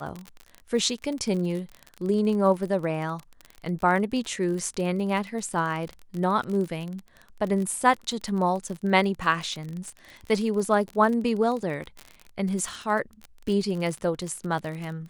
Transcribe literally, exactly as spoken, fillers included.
for she continued, leaning over the rail, and Barnaby True standing at her side, not moving, but in such a tumult of many passions that he was like one bewildered, and his heart beating as though to smother him.